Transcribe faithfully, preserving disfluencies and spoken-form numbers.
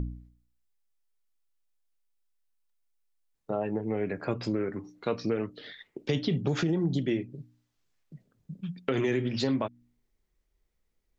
Aynen öyle. Katılıyorum. Katılıyorum. Peki bu film gibi önerebileceğim